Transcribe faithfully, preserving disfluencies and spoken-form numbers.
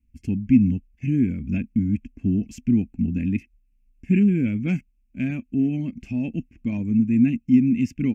til å begynne å prøve deg ut på språkmodeller. Prøve eh, å ta oppgavene dine inn i språk